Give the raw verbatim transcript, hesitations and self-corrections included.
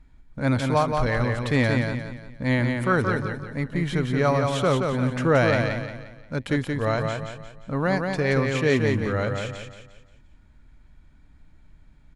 then a slop pail of tin, and further, a piece of yellow soap in a tray, a toothbrush, a rat-tailed shaving brush,